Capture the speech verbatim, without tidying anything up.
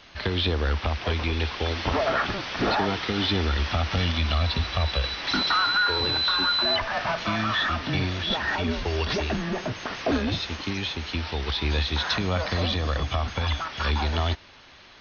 Echo Zero, Papa Uniform. To Echo Zero, Papa United Puppet. Calling C Q, C Q, C Q forty. Uh, C Q, C Q forty, this is two Echo Zero, Papa United.